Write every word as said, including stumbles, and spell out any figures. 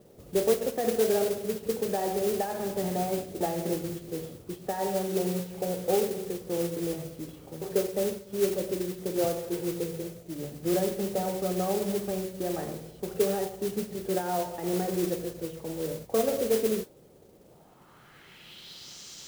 Depois que eu saí do programa, eu tive dificuldade em lidar com a internet, dar entrevistas, estar em ambiente com outras pessoas do meio artístico, porque eu sentia que aqueles estereótipos me pertenciam. Durante um tempo eu não me reconhecia mais, porque o racismo estrutural animaliza pessoas como eu. Quando eu fiz aquele